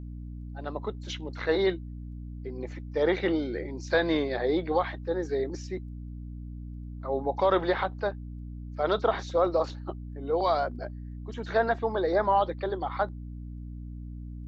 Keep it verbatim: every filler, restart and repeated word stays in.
انا ما كنتش متخيل ان في التاريخ الانساني هيجي واحد تاني زي ميسي او مقارب ليه حتى. فنطرح السؤال ده اصلا اللي هو كنتش متخيل ان في يوم من الايام اقعد اتكلم مع حد